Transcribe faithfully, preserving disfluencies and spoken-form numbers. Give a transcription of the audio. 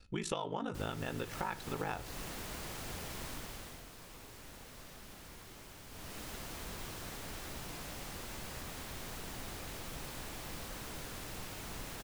We saw one of them and the tracks of the rest.